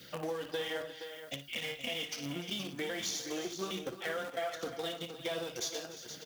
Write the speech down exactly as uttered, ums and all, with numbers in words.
word there, and, and, and it's reading very smoothly. The paragraphs are blending together, the sentences